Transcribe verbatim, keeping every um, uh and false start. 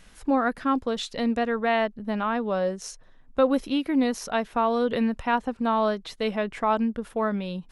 more accomplished and better read than I was, but with eagerness I followed in the path of knowledge they had trodden before me.